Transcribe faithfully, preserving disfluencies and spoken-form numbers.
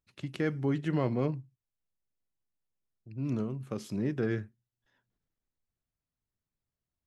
O que que é boi de mamão? Não, não faço nem ideia.